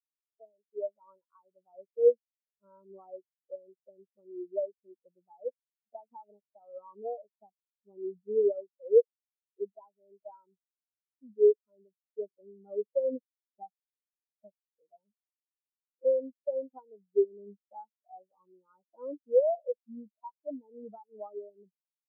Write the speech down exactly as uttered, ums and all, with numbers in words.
than it feels on iDevices. Um, like, for instance, when you rotate the device, it does have an accelerometer, except when you do rotate, it doesn't um, do kind of skipping motion. That's, that's and same kind of zooming stuff as on the iPhone. Here, if you tap the menu button while you're in the